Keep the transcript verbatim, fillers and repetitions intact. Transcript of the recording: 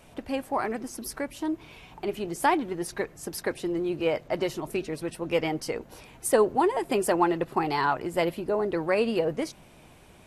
to pay for under the subscription. And if you decide to do the subscription, then you get additional features, which we'll get into. So one of the things I wanted to point out is that if you go into radio, this